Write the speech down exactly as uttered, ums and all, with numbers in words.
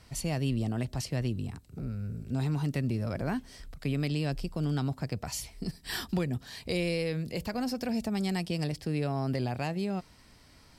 sea Adivia, no el espacio Adivia. Nos hemos entendido, ¿verdad? Porque yo me lío aquí con una mosca que pase. Bueno, eh, está con nosotros esta mañana aquí en el estudio de la radio